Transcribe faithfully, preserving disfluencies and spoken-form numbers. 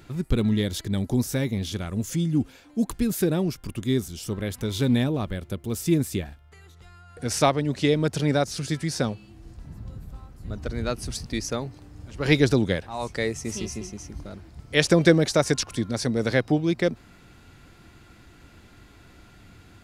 Para mulheres que não conseguem gerar um filho, o que pensarão os portugueses sobre esta janela aberta pela ciência? Sabem o que é maternidade de substituição? Maternidade de substituição? As barrigas de aluguer. Ah, ok, sim, sim, sim, sim, sim, sim, claro. Este é um tema que está a ser discutido na Assembleia da República.